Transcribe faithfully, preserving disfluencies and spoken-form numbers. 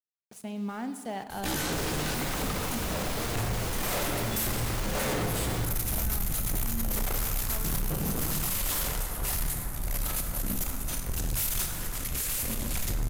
same mindset of